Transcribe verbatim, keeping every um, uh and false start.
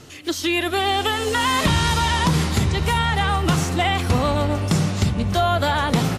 No sirve de nada llegar a más lejos, ni toda la